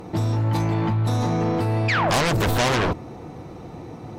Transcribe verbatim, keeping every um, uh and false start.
All of the following